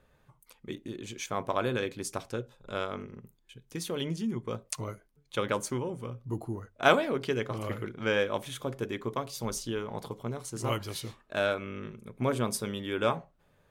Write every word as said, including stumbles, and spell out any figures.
Mais je, je fais un parallèle avec les startups. Euh, t'es sur LinkedIn ou pas ? Ouais. Tu regardes souvent ou pas ? Beaucoup, ouais. Ah ouais, ok, d'accord, ouais, très ouais. cool. Mais en plus, je crois que tu as des copains qui sont aussi euh, entrepreneurs, c'est ça ? Ouais, bien sûr. Euh, donc moi, je viens de ce milieu-là.